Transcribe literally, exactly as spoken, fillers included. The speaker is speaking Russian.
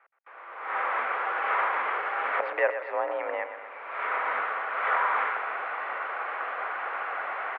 Сбер, позвони мне.